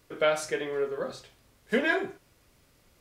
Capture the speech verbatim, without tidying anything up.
the best getting rid of the rust. Who knew?